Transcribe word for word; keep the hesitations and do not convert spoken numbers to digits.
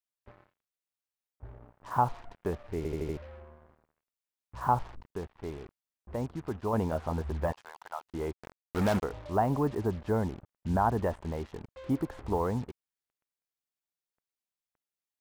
Haftifi. Haftifi. Thank you for joining us on this adventure in pronunciation. Remember, language is a journey, not a destination. Keep exploring.